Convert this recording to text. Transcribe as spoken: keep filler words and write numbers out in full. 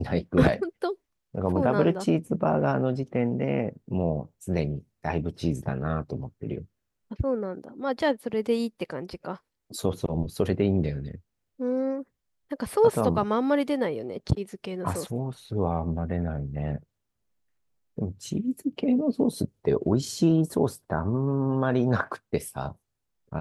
ないぐらい。本当？なんかもうダブルチーズバーガーの時点でもうすでにだいぶチーズだなと思ってるよ。あ、そうなんだ。まあじゃあそれでいいって感じか。そうそう、もうそれでいいんだよね。うーん。なんかソースとかもあんまり出ないよね、チーズ系のソース。あ、ソースはあんま出ないね。でもチーズ系のソースって美味しいソースってあんまりなくてさ。あ